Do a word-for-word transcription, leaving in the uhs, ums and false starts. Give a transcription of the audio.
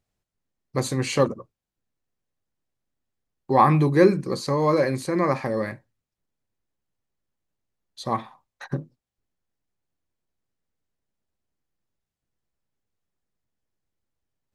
بس مش شجرة. وعنده جلد بس هو ولا إنسان ولا حيوان. صح.